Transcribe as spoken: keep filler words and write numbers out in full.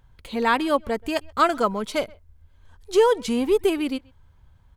ખેલાડીઓ પ્રત્યે અણગમો છે, જેઓ જેવી તેવી રીતે